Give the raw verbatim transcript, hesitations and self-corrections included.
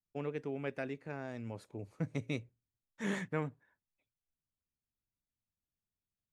Uno que tuvo Metallica en Moscú. No,